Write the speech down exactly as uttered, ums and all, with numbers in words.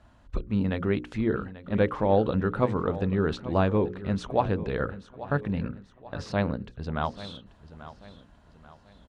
put me in a great fear, and I crawled under cover of the nearest live oak and squatted there, hearkening, as silent as a mouse.